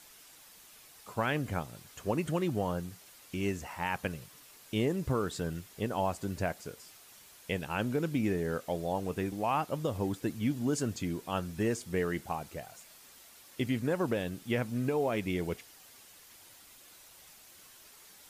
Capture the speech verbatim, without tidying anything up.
CrimeCon twenty twenty-one is happening in person in Austin, Texas. And I'm going to be there along with a lot of the hosts that you've listened to on this very podcast. If you've never been, you have no idea what